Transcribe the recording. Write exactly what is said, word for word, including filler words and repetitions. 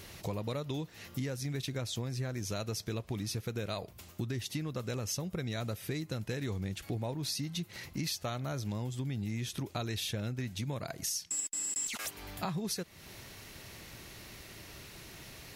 colaborador e as investigações realizadas pela Polícia Federal. O destino da delação premiada feita anteriormente por Mauro Cid está nas mãos do ministro Alexandre de Moraes. A Rússia